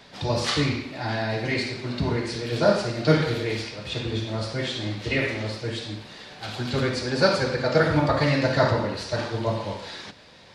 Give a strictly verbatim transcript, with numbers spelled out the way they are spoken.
пласты э, еврейской культуры и цивилизации, не только еврейской, вообще ближневосточной, древневосточной э, культуры и цивилизации, до которых мы пока не докапывались так глубоко.